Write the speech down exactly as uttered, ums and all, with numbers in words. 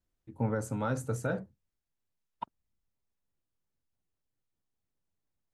e conversa mais, tá certo?